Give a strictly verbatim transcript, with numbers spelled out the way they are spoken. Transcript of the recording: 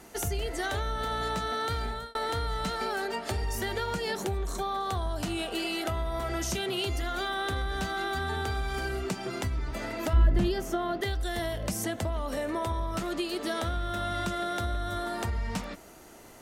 صدای خونخواهی ایران رو شنیدن، وعده صادق سپاه ما رو دیدن.